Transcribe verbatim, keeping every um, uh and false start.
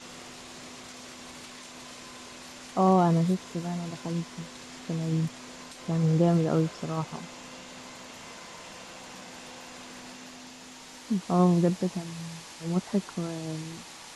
اه انا شفته ده، انا دخلته في العيد، كان جامد قوي بصراحة. اه بجد كان مضحك و...